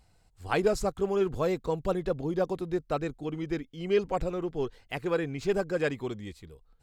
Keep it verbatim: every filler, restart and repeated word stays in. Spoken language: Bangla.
ভাইরাস আক্রমণের ভয়ে কোম্পানিটা বহিরাগতদের তাদের কর্মীদের ইমেল পাঠানোর ওপর একেবারে নিষেধাজ্ঞা জারি করে দিয়েছিল।